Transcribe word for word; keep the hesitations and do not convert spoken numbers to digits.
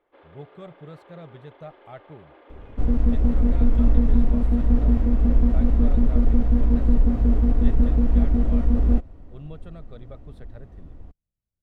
ବୁକର ପୁରସ୍କାର ବିଜେତା ଆଟୁଲ ଚିତ୍ରକାର ଜନି ବିଶ୍ୱାସ ସହିତ ତାଙ୍କର ଗ୍ରାଫିକ୍ ଉପନ୍ୟାସ ଏଞ୍ଜେଲ କ୍ୟାଟ୍ ୱାର୍ଲ୍ଡ ଉନ୍ମୋଚନ କରିବାକୁ ସେଠାରେ ଥିଲେ।